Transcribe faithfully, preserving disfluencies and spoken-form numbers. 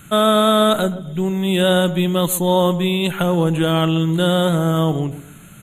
الدنيا بمصابيح وجعلناها رجوما